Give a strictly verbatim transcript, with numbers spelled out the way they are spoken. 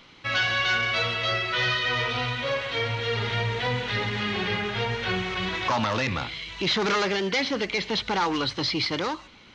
Com a lema. I sobre la grandesa d'aquestes paraules de Ciceró?